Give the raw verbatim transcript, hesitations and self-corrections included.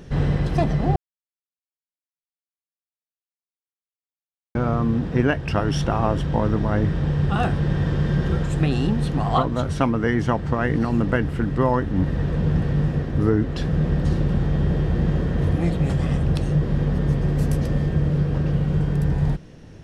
Um, electrostars, by the way. Oh, which means what? That some of these operating on the Bedford-Brighton route. Where's my